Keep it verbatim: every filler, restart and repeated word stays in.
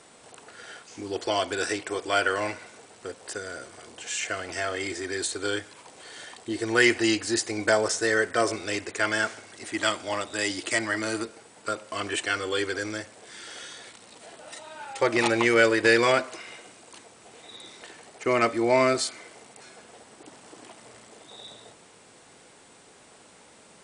We'll apply a bit of heat to it later on, but uh, I'm just showing how easy it is to do. You can leave the existing ballast there, it doesn't need to come out. If you don't want it there, you can remove it, but I'm just going to leave it in there. Plug in the new L E D light, join up your wires.